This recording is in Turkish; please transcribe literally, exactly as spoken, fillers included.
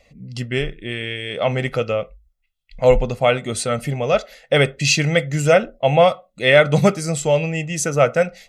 gibi e, Amerika'da, Avrupa'da faaliyet gösteren firmalar evet pişirmek güzel ama eğer domatesin soğanın iyi değilse zaten